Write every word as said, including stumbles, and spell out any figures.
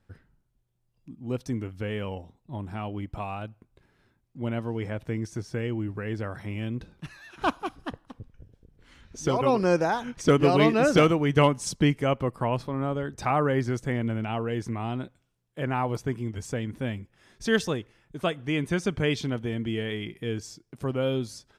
lifting the veil on how we pod. Whenever we have things to say, we raise our hand. So Y'all don't know that. So that we know so that. that we don't speak up across one another. Ty raised his hand and then I raised mine, and I was thinking the same thing. Seriously, it's like the anticipation of the N B A is for those